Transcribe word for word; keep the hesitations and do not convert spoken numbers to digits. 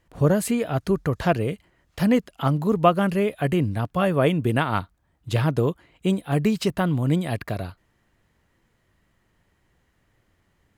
ᱯᱷᱚᱨᱟᱥᱤ ᱟᱹᱛᱩ ᱴᱚᱴᱷᱟᱨᱮ ᱛᱷᱟᱹᱱᱤᱛ ᱟᱝᱜᱩᱨ ᱵᱟᱜᱟᱱ ᱨᱮ ᱟᱹᱰᱤ ᱱᱟᱯᱟᱭ ᱳᱣᱟᱭᱤᱱ ᱵᱮᱱᱟᱜᱼᱟ ᱡᱟᱦᱟᱸ ᱫᱚ ᱤᱧ ᱟᱹᱰᱤ ᱪᱮᱛᱟᱱ ᱢᱚᱱᱮᱧ ᱟᱴᱠᱟᱨᱟ ᱾